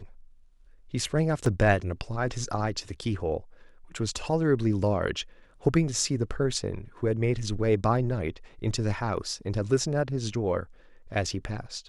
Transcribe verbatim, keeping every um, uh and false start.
He sprang off the bed and applied his eye to the keyhole, which was tolerably large, hoping to see the person who had made his way by night into the house and had listened at his door as he passed.